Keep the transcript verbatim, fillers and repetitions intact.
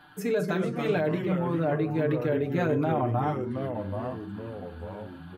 சில தனிமையில் அடிக்கும் போது அடிக்க அடிக்க அடிக்க அது என்ன ஆகும்னா